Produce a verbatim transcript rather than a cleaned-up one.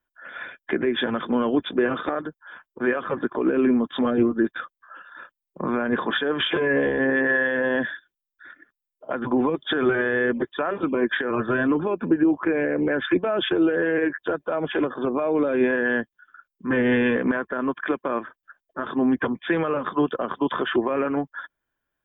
כדי שאנחנו נרוץ ביחד, ויחד זה כולל עם עוצמה יהודית. ואני חושב שהתגובות של בצלאל בהקשר הזה נובעות בדיוק מהסיבה של קצת טעם של אכזבה אולי מהטענות כלפיו. אנחנו מתאמצים על האחדות, האחדות חשובה לנו,